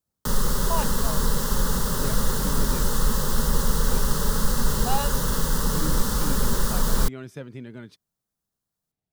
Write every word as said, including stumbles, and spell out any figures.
You're only seventeen, they're gonna